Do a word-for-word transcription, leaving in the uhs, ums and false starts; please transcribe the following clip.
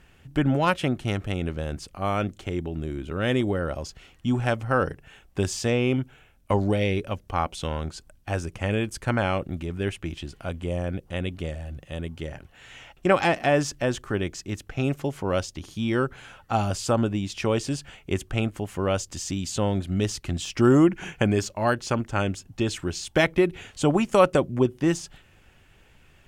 been watching campaign events on cable news or anywhere else, you have heard the same array of pop songs as the candidates come out and give their speeches again and again and again. You know, as as critics, it's painful for us to hear uh, some of these choices. It's painful for us to see songs misconstrued and this art sometimes disrespected. So we thought that with this